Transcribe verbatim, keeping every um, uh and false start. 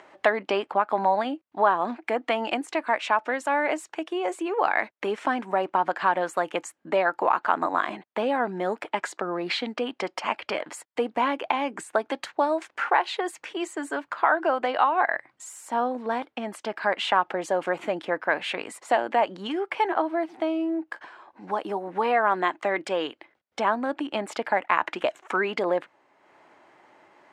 Third date guacamole? Well, good thing Instacart shoppers are as picky as you are. They find ripe avocados like it's their guac on the line. They are milk expiration date detectives. They bag eggs like the twelve precious pieces of cargo they are. So let Instacart shoppers overthink your groceries so that you can overthink what you'll wear on that third date. Download the Instacart app to get free delivery.